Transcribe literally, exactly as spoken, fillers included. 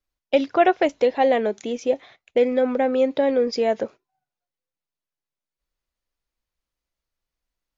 El coro festeja la noticia del nombramiento anunciado.